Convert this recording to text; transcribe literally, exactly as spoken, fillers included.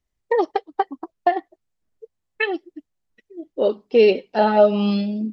Okay. अम